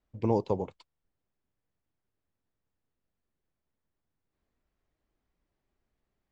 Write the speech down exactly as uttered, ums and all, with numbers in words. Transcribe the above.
بنقطة برضه.